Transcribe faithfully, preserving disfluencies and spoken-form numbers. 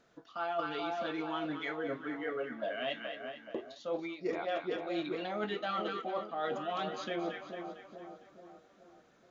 pile that you said you wanted to get rid of, we get rid of it, right? So we yeah, we, got, yeah, we, we narrowed it down to four cards. One, two,